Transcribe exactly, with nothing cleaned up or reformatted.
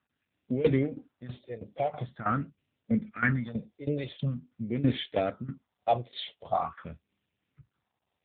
Urdu ist in Pakistan und einigen indischen Bundesstaaten Amtssprache.